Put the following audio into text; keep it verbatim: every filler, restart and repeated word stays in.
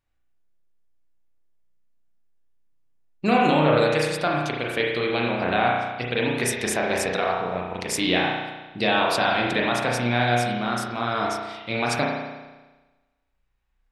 No, no, la verdad que eso está más que perfecto y bueno, ojalá, esperemos que sí te salga ese trabajo, ¿verdad? Porque sí, ya, ya, o sea, entre más casting hagas y más, más, en más, cam-